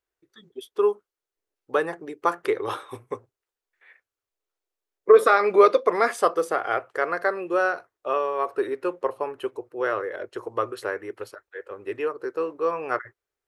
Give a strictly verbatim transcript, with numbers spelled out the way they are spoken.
Itu justru banyak dipakai loh. Perusahaan gua tuh pernah satu saat karena kan gua, eee, waktu itu perform cukup well ya, cukup bagus lah di perusahaan itu. Jadi waktu itu gua ngare